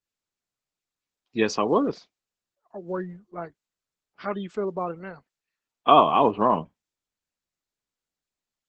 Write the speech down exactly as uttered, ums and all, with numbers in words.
Yes, I was. Or were you like, how do you feel about it now? Oh, I was wrong.